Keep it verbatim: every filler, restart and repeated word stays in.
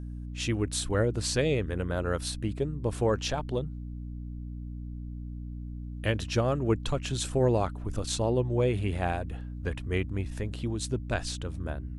She would swear the same, in a manner of speaking, before chaplain. And John would touch his forelock with a solemn way he had, that made me think he was the best of men.